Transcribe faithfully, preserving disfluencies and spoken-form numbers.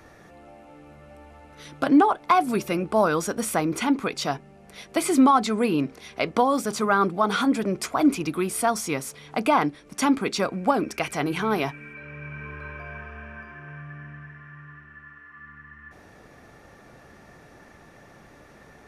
But not everything boils at the same temperature. This is margarine. It boils at around one hundred twenty degrees Celsius. Again, the temperature won't get any higher.